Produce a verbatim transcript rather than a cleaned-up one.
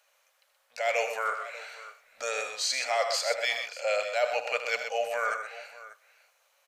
got over the Seahawks. I think uh, that will put them over